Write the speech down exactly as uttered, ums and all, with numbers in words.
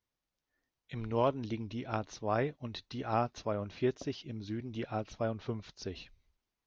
Im Norden liegen die A zwei und die A zweiundvierzig, im Süden die A zweiundfünfzig.